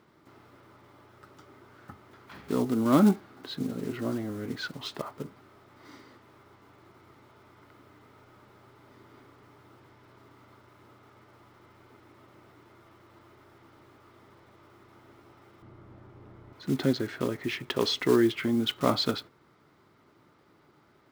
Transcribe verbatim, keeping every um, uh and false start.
Build and run. The simulator is running already, so I'll stop it. Sometimes I feel like I should tell stories during this process.